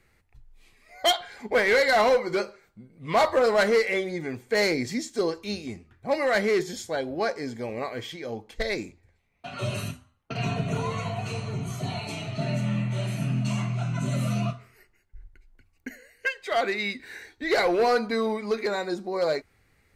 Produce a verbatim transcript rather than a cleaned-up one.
Wait, I got homie. The, my brother right here ain't even phased. He's still eating. Homie right here is just like, what is going on? Is she okay? He trying to eat. You got one dude looking at this boy like,